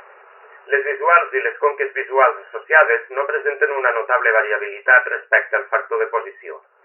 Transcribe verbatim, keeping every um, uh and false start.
Les visuals i les conques visuals associades no presenten una notable variabilitat respecte al factor de posició.